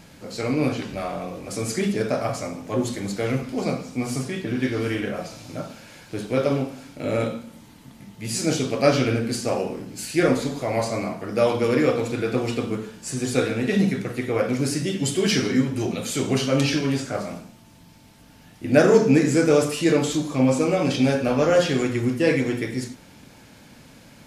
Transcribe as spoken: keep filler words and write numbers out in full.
Все равно, значит, на, на санскрите это асана. По-русски мы скажем поздно, на санскрите люди говорили асана. Да? То есть поэтому, э, естественно, что Патанджали написал «Схирам сукхам асана», когда он говорил о том, что для того, чтобы созерцательные техники практиковать, нужно сидеть устойчиво и удобно. Все, больше там ничего не сказано. И народ из этого стхирам сукхам асана начинает наворачивать и вытягивать, как из